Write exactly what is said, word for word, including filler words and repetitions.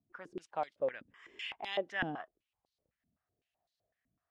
Christmas card photo. And uh,